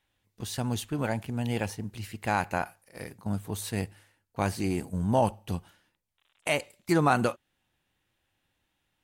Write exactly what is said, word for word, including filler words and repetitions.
possiamo esprimere anche in maniera semplificata, eh, come fosse quasi un motto. E ti domando,